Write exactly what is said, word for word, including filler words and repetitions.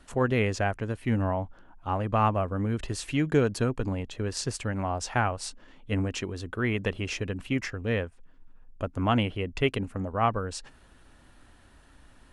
Four days after the funeral, Ali Baba removed his few goods openly to his sister-in-law's house, in which it was agreed that he should in future live. But the money he had taken from the robbers